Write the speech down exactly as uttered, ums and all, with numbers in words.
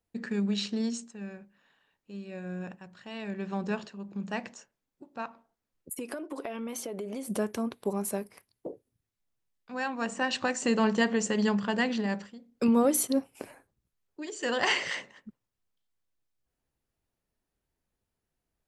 que wishlist euh, et euh, après euh, le vendeur te recontacte ou pas. C'est comme pour Hermès, il y a des listes d'attente pour un sac. Ouais, on voit ça. Je crois que c'est dans Le Diable s'habille en Prada que je l'ai appris. Moi aussi. Oui, c'est vrai.